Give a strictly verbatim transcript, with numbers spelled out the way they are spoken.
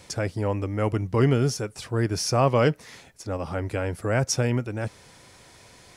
taking on the Melbourne Boomers at three the Savo. It's another home game for our team at the National.